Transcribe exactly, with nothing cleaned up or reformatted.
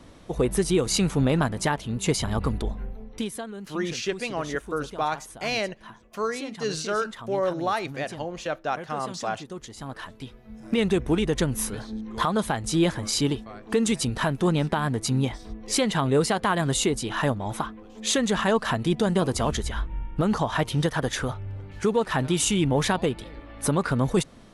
不悔自己有幸福美满的家庭，却想要更多。第三轮 free shipping on your first box and free dessert for life at homechef dot com slash 都指向了坎蒂。面对不利的证词，唐的反击也很犀利。根据警探多年办案的经验，现场留下大量的血迹，还有毛发，甚至还有坎蒂断掉的脚趾甲。门口还停着他的车。如果坎蒂蓄意谋杀贝蒂，怎么可能会